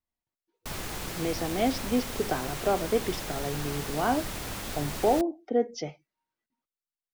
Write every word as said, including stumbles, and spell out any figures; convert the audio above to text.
A més a més disputà la prova de pistola individual, on fou tretzè.